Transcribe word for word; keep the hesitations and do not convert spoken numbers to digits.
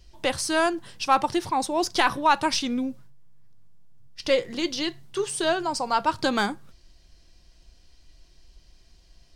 personne, je vais apporter Françoise, Caro attend chez nous. J'étais legit tout seul dans son appartement.